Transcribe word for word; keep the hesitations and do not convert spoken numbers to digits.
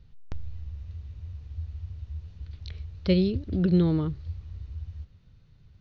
три гнома